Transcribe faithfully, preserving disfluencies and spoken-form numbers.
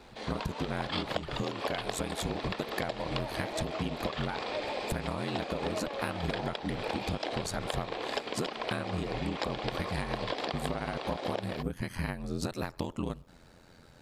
Nói thực là đôi khi hơn cả doanh số của tất cả mọi người khác trong team cộng lại. Phải nói là cậu ấy rất am hiểu đặc điểm kỹ thuật của sản phẩm, rất am hiểu nhu cầu của khách hàng và có quan hệ với khách hàng rất là tốt luôn.